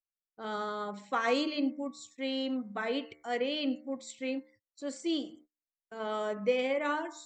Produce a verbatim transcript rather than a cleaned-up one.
uh, file input stream, byte array input stream. So see, uh, there are